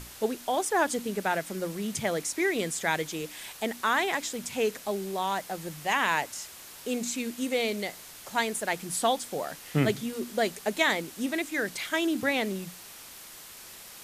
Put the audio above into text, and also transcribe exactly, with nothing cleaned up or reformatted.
But we also have to think about it from the retail experience strategy. And I actually take a lot of that into even clients that I consult for. Hmm. Like you, like, again, even if you're a tiny brand, you